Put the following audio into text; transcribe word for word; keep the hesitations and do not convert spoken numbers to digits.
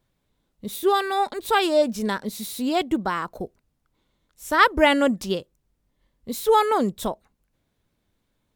Nsuo no ntɔeɛ gyina nsusuiɛ dubaako. Saa ɛberɛ no deɛ, nsuo no ntɔ.